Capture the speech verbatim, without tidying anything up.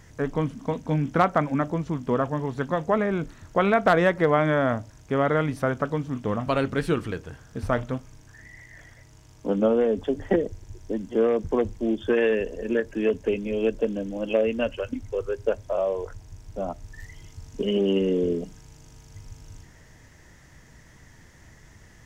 eh, con, con, contratan una consultora, Juan José. ¿Cuál es, el, cuál es la tarea que va, a, que va a realizar esta consultora? Para el precio del flete. Exacto. Bueno, de hecho que yo propuse el estudio técnico que tenemos en la Dinatran y fue rechazado. O sea, eh,